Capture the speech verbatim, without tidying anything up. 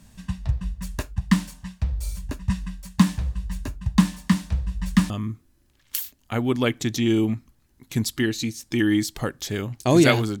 Um, I would like to do Conspiracy Theories Part Two. Oh yeah, that was a